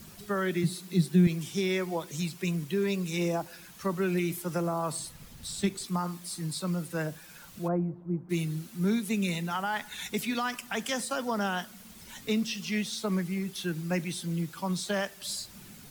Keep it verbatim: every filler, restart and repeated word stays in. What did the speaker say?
Spirit is, is doing here, what he's been doing here probably for the last six months in some of the ways we've been moving in. And I, if you like, I guess I want to introduce some of you to maybe some new concepts